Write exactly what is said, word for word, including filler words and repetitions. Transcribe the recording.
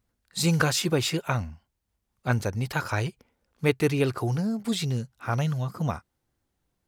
जिंगा सिबायसो आं, आनजादनि थाखाय मेटेरियेलखौनो बुजिनो हानाय नङा खोमा।